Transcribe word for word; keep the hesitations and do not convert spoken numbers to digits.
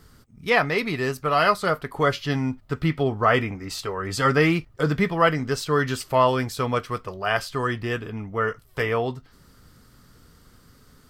Yeah, maybe it is, but I also have to question the people writing these stories. Are they, are the people writing this story just following so much what the last story did and where it failed?